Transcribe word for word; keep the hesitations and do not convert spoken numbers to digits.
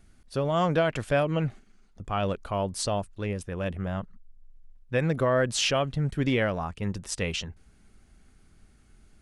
"So long, Doctor Feldman," the pilot called softly as they led him out. Then the guards shoved him through the airlock into the station.